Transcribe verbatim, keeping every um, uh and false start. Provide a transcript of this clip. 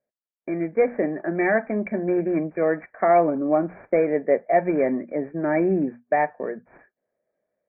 In addition, American comedian George Carlin once stated that Evian is naive backwards.